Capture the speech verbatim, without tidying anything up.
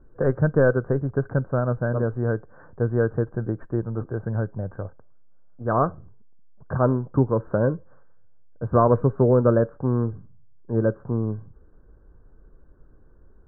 Der könnte ja tatsächlich, das könnte so einer sein, der sich halt, der sich halt selbst im Weg steht und das deswegen halt nicht schafft. Ja, kann durchaus sein. Es war aber schon so in der letzten, in den letzten